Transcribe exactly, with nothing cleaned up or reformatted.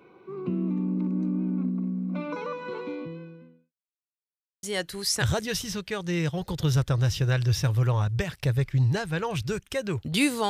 À tous. Radio six au cœur des rencontres internationales de cerfs-volants à Berck avec une avalanche de cadeaux. Du vent.